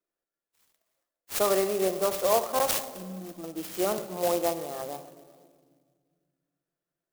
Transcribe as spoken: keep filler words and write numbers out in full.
Sobreviven dos hojas en una condición muy dañada.